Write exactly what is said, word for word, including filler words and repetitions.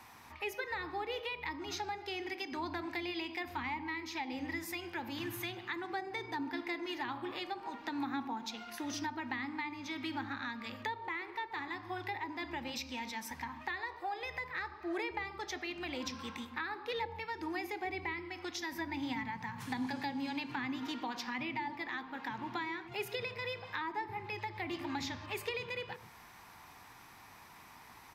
इस पर नागौरी गेट अग्निशमन केंद्र के दो दमकलें लेकर फायरमैन शैलेंद्र सिंह, प्रवीण सिंह, अनुबंधित दमकल कर्मी राहुल एवं उत्तम वहां पहुंचे। सूचना पर बैंक मैनेजर भी वहां आ गए। तब बैंक का ताला खोलकर अंदर प्रवेश किया जा सका। ताला खोलने तक आग पूरे बैंक को चपेट में ले चुकी थी। आग की लपटें व धुएं से भरे बैंक में कुछ नजर नहीं आ रहा था। दमकल कर्मियों ने पानी की बौछारें डालकर आग पर काबू पाया। इसके लिए करीब आधा घंटे तक कड़ी मशक्कत इसके लिए करीब